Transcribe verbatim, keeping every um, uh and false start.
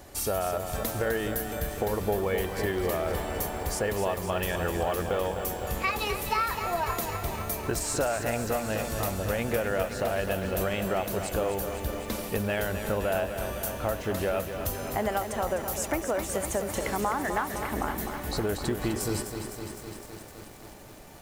It's a very affordable way to uh, save a lot of money on your water bill. How does that work? This uh, hangs on the, on the rain gutter outside, and the rain droplets go in there and fill that cartridge up. And then I'll tell the sprinkler system to come on or not to come on. So there's two pieces.